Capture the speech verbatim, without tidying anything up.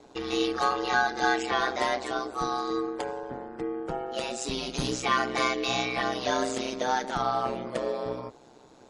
一共有多少的祝福？演戏的上难免仍有许多痛苦。